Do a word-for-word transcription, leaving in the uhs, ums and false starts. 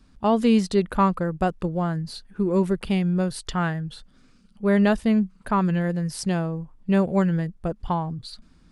All these did conquer but the ones who overcame most times, wear nothing commoner than snow, no ornament but palms.